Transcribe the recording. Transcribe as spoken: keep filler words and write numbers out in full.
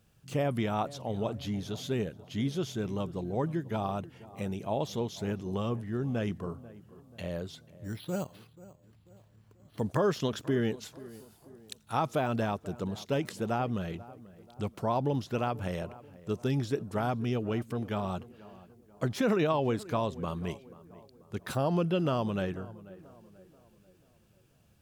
caveats on what Jesus said. Jesus said, love the Lord your God, and he also said, love your neighbor as yourself. From personal experience, I found out that the mistakes that I've made, the problems that I've had, the things that drive me away from God are generally always caused by me. The common denominator